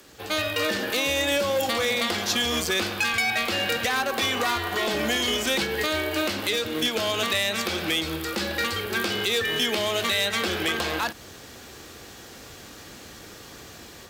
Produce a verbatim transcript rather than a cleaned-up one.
Any old way you choose it, gotta be rock roll music. If you wanna dance with me, if you wanna dance with me. I